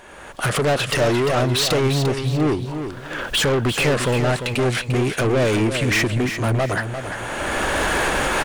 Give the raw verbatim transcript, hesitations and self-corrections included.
I forgot to tell you I'm staying with you, so be careful not to give me away if you should meet my mother.